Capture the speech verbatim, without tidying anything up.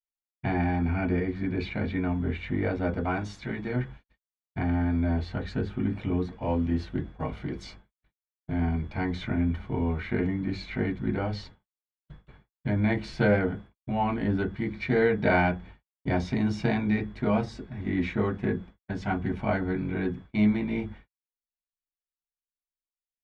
and had the exit strategy number three as advanced trader, and uh, successfully closed all this with profits. And thanks, Trent, for sharing this trade with us. The next uh, one is a picture that Yasin sent it to us. He shorted S and P five hundred E-mini